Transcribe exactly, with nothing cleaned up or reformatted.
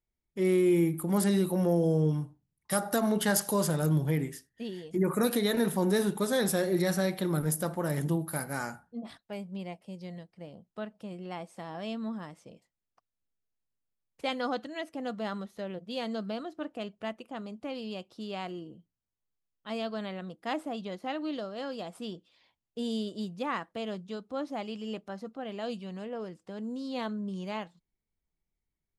eh, ¿cómo se dice? Como capta muchas cosas las mujeres. Sí. Y yo creo que ella en el fondo de sus cosas, él sabe- ella sabe que el man está por ahí en su cagada. Nah, pues mira que yo no creo, porque la sabemos hacer. O sea, nosotros no es que nos veamos todos los días, nos vemos porque él prácticamente vive aquí al, hay algo en mi casa y yo salgo y lo veo y así. Y, y ya, pero yo puedo salir y le paso por el lado y yo no lo vuelto ni a mirar.